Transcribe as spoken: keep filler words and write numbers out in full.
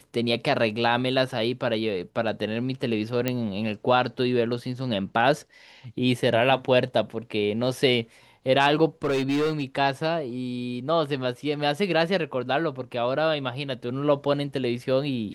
tenía que arreglármelas ahí para, lle- para tener mi televisor en, en el cuarto y ver los Simpsons en paz y cerrar la puerta porque no sé, era algo prohibido en mi casa y no, se me hacía, me hace gracia recordarlo porque ahora imagínate, uno lo pone en televisión y